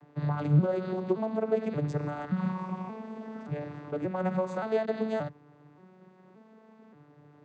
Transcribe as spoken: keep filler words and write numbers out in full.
paling baik untuk memperbaiki pencernaan. Ya, bagaimana kalau seandainya Anda punya